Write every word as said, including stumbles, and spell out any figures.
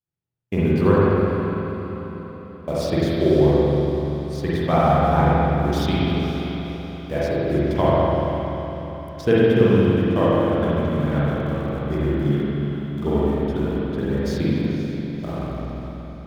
In three, a six four, six five height receiver. That's a good target. Instead of killing a good target, I think you can have a bigger year going into to that season.